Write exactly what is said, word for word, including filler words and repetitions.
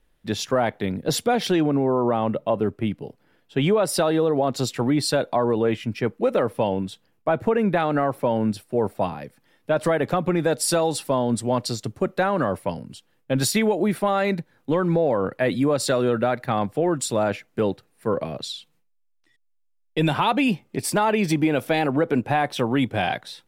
distracting, especially when we're around other people. So U S Cellular wants us to reset our relationship with our phones by putting down our phones for five. That's right, a company that sells phones wants us to put down our phones. And to see what we find, learn more at uscellular.com forward slash built for us. In the hobby, it's not easy being a fan of ripping packs or repacks.